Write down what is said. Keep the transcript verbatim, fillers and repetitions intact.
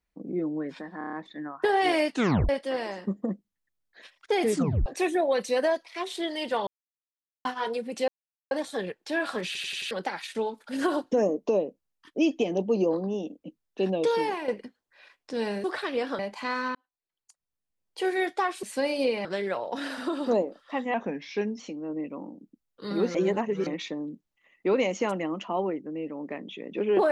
韵味在他身上。对对对对对，就是我觉得他是那种啊，你不觉得很就是很什么大叔？对对，一点都不油腻，真的是。对对，就看着也很他。就是大叔，所以温柔。对，看起来很深情的那种，尤其那是眼神，有点像梁朝伟的那种感觉，就是